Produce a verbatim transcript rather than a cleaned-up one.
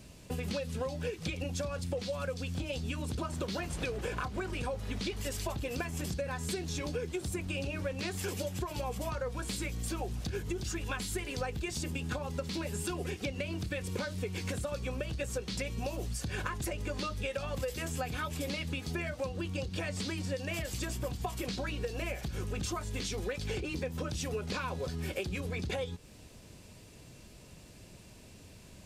We went through getting charged for water we can't use, plus the rent's due. I really hope you get this fucking message that I sent you. You sick of hearing this? Well, from our water, we're sick too. You treat my city like it should be called the Flint Zoo. Your name fits perfect, cause all you make is some dick moves. I take a look at all of this like how can it be fair when we can catch legionnaires just from fucking breathing air? We trusted you, Rick, even put you in power, and you repay